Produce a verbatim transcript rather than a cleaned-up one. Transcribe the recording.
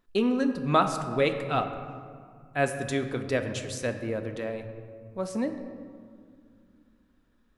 England must wake up, as the Duke of Devonshire said the other day, wasn't it?